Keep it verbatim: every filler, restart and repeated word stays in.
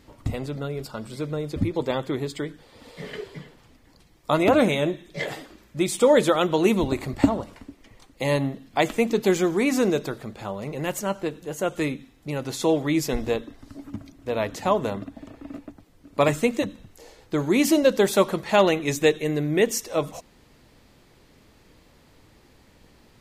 tens of millions, hundreds of millions of people down through history. On the other hand, these stories are unbelievably compelling. And I think that there's a reason that they're compelling, and that's not the that's not the you know the sole reason that that I tell them. But I think that the reason that they're so compelling is that in the midst of